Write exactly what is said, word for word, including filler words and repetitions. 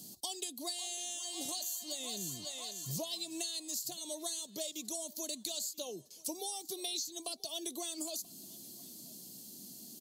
Underground Hustling, Volume nine this time around, baby, going for the gusto. For more information about the Underground Hustle,